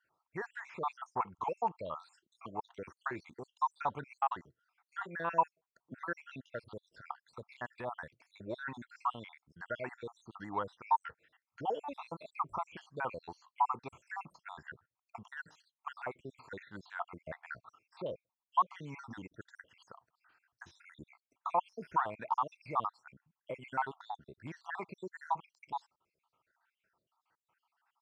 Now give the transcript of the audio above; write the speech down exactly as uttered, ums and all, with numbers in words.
History shows us what gold does to the world goes crazy. It goes up in value. Right now, we're in interesting times. The pandemic, war in Ukraine, the value of the U S dollar. Gold and other precious metals are a defense measure against the hyperinflation is happening right now. So, what can you do to protect yourself? Call my friend Alan Johnson at United Kingdom. He's dedicated to helping people.